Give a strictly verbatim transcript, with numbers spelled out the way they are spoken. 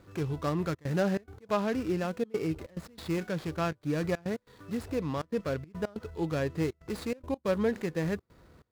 के हुकाम का कहना है कि पहाड़ी इलाके में एक ऐसे शेर का शिकार किया गया है जिसके माथे पर भी दांत उगाए थे। इस शेर को परमिट के तहत